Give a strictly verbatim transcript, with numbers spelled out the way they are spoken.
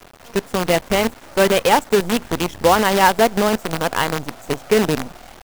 Unterstützung der Fans soll der erste Sieg für die Sporner ja seit neunzehnhunderteinundsiebzig gelingen.